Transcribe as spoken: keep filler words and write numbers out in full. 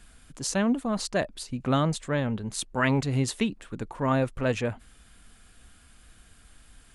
At the sound of our steps, he glanced round and sprang to his feet with a cry of pleasure.